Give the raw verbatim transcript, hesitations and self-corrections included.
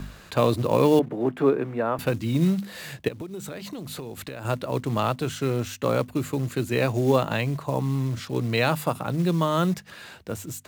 tausend Euro brutto im Jahr verdienen. Der Bundesrechnungshof, der hat automatische Steuerprüfungen für sehr hohe Einkommen schon mehrfach angemahnt. Das ist